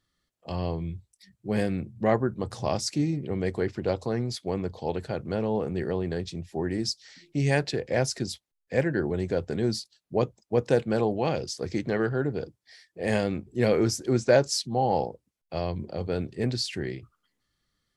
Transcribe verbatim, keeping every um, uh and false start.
Um, when Robert McCloskey, you know, Make Way for Ducklings, won the Caldecott Medal in the early nineteen forties, he had to ask his editor when he got the news what what that medal was. Like, he'd never heard of it. And, you know, it was it was that small um, of an industry.